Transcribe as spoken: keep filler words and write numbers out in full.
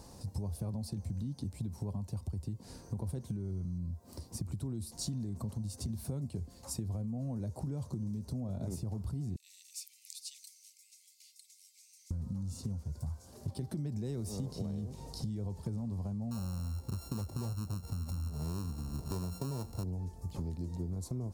de pouvoir faire danser le public et puis de pouvoir interpréter. Donc en fait, le, c'est plutôt le style, quand on dit style funk, c'est vraiment la couleur que nous mettons à, à ces reprises. Ici en fait. Voilà. Il y a quelques medleys aussi euh, qui, ouais. qui représentent vraiment euh, la couleur du groupe. Oui, Donna Summer par exemple, un petit medley de Donna Summer.